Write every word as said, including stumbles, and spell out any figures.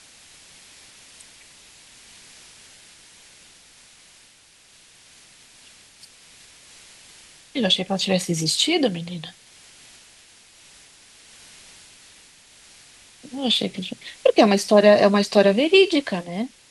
Eu achei que ela tivesse existido, menina. Eu achei que. Porque é uma história, é uma história verídica, né?